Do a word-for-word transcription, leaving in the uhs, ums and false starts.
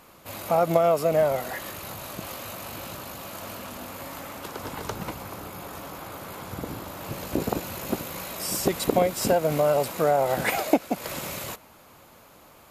five miles an hour. six point seven miles per hour.